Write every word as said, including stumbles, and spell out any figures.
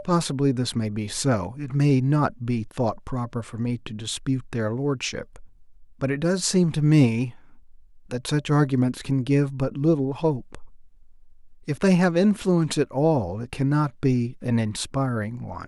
Possibly this may be so. It may not be thought proper for me to dispute their lordship. But it does seem to me that such arguments can give but little hope. If they have influence at all, it cannot be an inspiring one.